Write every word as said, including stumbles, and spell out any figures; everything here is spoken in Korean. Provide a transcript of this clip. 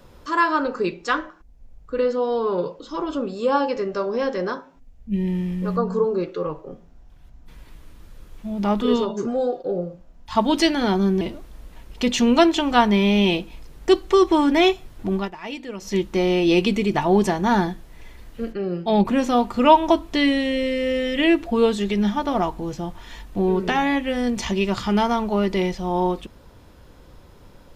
살아가는 그 입장? 그래서 서로 좀 이해하게 된다고 해야 되나? 약간 음, 그런 게 있더라고. 어, 그래서 나도 부모, 어, 다 보지는 않았네. 이렇게 중간중간에 끝부분에 뭔가 나이 들었을 때 얘기들이 나오잖아. 응, 응, 어, 그래서 그런 것들을 보여주기는 하더라고. 그래서 뭐 응, 딸은 자기가 가난한 거에 대해서